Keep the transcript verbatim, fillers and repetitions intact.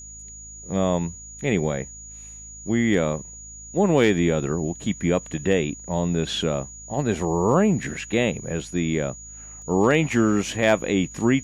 Um, anyway, we, uh, one way or the other, we'll keep you up to date on this, uh, on this Rangers game as the, uh, Rangers have a three